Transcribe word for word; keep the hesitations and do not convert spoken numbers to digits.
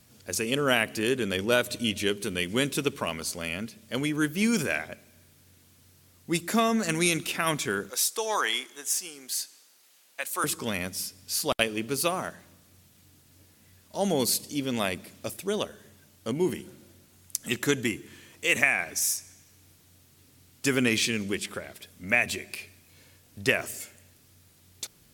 as they interacted and they left Egypt and they went to the promised land, and we review that, we come and we encounter a story that seems, at first glance, slightly bizarre. Almost even like a thriller, a movie. It could be. It has divination and witchcraft, magic, death,